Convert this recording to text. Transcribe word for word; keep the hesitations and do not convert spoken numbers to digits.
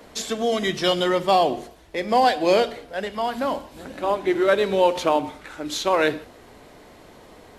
Just to warn you, John, the revolve. It might work, and it might not. I can't give you any more, Tom. I'm sorry.